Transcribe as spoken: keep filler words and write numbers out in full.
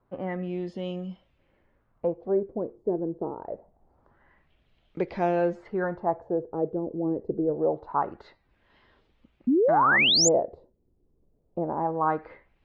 am using a three point seven five because here in Texas, I don't want it to be a real tight um, knit. And I like